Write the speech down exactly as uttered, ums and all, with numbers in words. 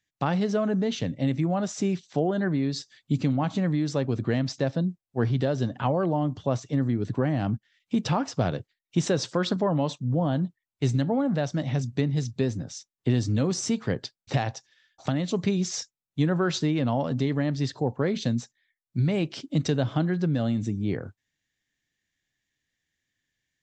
by his own admission. And if you want to see full interviews, you can watch interviews like with Graham Stephan, where he does an hour long plus interview with Graham. He talks about it. He says, first and foremost, one, his number one investment has been his business. It is no secret that Financial Peace University and all Dave Ramsey's corporations make into the hundreds of millions a year.